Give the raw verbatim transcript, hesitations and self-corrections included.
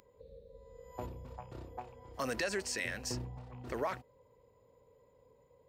On the desert sands, the rock